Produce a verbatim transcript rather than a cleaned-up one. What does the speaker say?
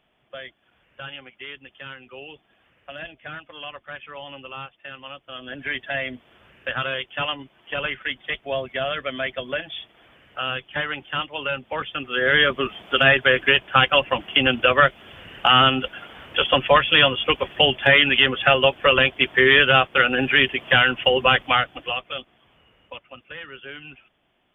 by Daniel McDaid in the Cairn goal. And then Cairn put a lot of pressure on in the last ten minutes, and in injury time, they had a Callum Kelly free kick well gathered by Michael Lynch. Uh, Kyron Cantwell then burst into the area, was denied by a great tackle from Keenan Dover. And just unfortunately, on the stroke of full time, the game was held up for a lengthy period after an injury to Cairn fullback Mark McLaughlin. But when play resumed,